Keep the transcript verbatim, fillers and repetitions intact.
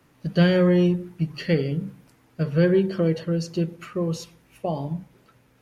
The diary became a very characteristic prose form.